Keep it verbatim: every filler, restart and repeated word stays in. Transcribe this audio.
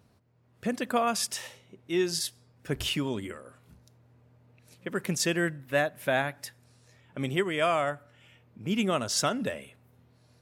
Pentecost is peculiar. You ever considered that fact? I mean, here we are, meeting on a Sunday.